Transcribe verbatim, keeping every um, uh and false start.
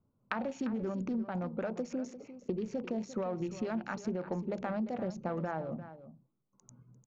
Ha recibido un tímpano prótesis y dice que su audición ha sido completamente restaurado.